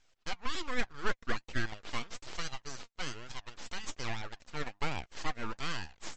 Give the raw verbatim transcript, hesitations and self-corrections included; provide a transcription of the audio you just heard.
It may not look like common sense to say that these things have been stationary with human beings several hours.